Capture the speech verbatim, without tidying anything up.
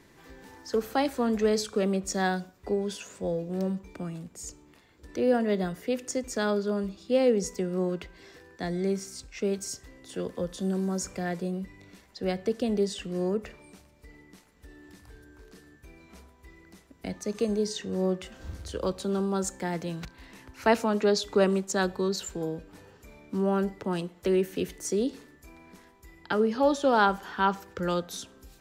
So five hundred square meter goes for one point three hundred fifty thousand. Here is the road that leads straight to Autonomous Garden. So we are taking this road. We are taking this road to Autonomous Garden. five hundred square meter goes for one point three five zero. And we also have half plots